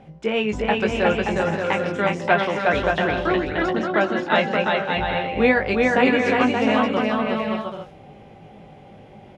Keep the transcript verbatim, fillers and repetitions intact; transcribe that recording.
Today's episode is an extra special Christmas present, I think. We're excited to unveil